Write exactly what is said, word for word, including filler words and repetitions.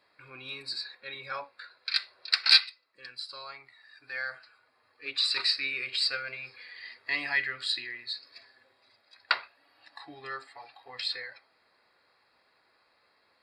who needs any help in installing their H sixty, H seventy, any Hydro series cooler from Corsair.